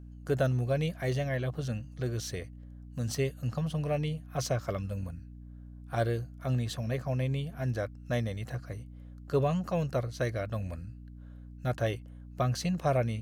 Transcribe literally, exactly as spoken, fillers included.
गोदान मुगानि आइजें-आइलाफोरजों लोगोसे मोनसे ओंखाम संग्रानि आसा खालामदोंमोन, आरो आंनि संनाय-खावनायनि आनजाद नायनायनि थाखाय गोबां काउन्टार जायगा दंमोन, नाथाय बांसिन भारानि